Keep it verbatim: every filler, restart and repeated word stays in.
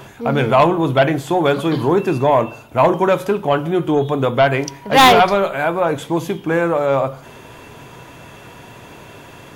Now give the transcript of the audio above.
Mm-hmm. I mean, Rahul was batting so well, so if Rohit is gone, Rahul could have still continued to open the batting. And right. you have a have an explosive player. Uh,